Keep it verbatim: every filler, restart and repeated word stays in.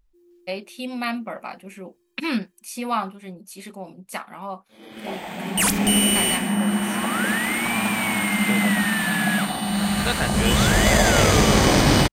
为 team member 吧，就是希望就是你及时跟我们讲，然后可以大家能够一起。啊，对的。那感觉是。